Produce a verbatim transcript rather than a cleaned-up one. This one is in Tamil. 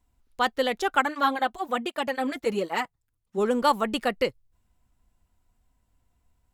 பத்து லட்சம் கடன் வாங்குனப்போ வட்டி கட்டணும்னு தெரியல, ஒழுங்கா வட்டி கட்டு.